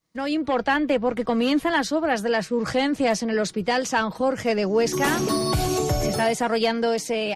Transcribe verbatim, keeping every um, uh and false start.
No importante porque comienzan las obras de las urgencias en el Hospital San Jorge de Huesca. Se está desarrollando ese